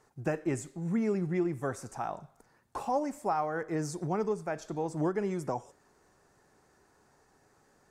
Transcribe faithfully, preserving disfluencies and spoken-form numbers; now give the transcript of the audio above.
that is really, really versatile. Cauliflower is one of those vegetables. We're going to use the